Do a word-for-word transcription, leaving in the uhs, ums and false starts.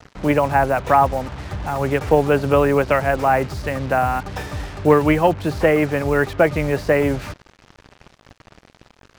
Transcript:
We don't have that problem. Uh, we get full visibility with our headlights, and uh, we're, we hope to save, and we're expecting to save